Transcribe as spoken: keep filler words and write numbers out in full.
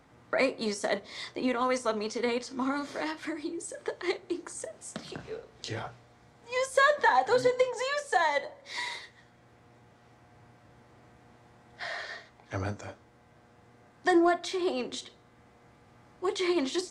right? You said that you'd always love me today, tomorrow, forever. You said that it makes sense to you. Yeah. You said that. Those are things you said. I meant that. Then what changed? What changed? Just